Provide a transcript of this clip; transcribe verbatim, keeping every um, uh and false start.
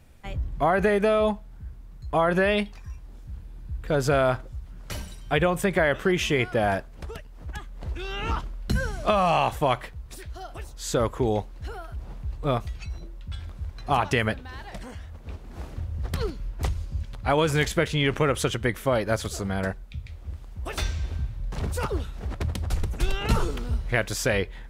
Are they though? Are they? Cause uh, I don't think I appreciate that. Oh fuck! So cool. Oh. Ah, damn it. I wasn't expecting you to put up such a big fight. That's what's the matter. I have to say,